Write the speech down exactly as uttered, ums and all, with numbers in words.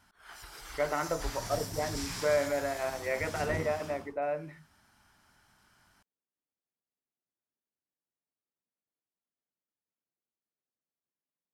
جت عندك وفقرت يعني، مش فاهم انا يعني، يا جت عليا انا يا جدعان.